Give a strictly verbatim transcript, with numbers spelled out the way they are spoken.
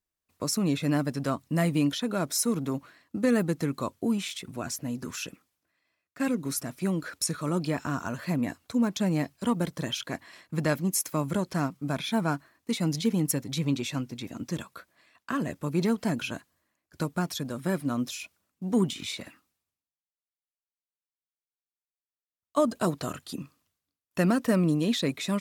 Posunie się nawet do największego absurdu, byleby tylko ujść własnej duszy. Carl Gustav Jung, Psychologia a alchemia. Tłumaczenie Robert Reszke. Wydawnictwo Wrota, Warszawa, tysiąc dziewięćset dziewięćdziesiąty dziewiąty rok. Ale powiedział także: kto patrzy do wewnątrz, budzi się. Od autorki. Tematem niniejszej książki